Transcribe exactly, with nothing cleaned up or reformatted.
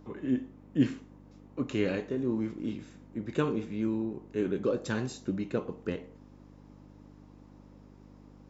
i- if okay I tell you if if you become if you uh got a chance to become a pet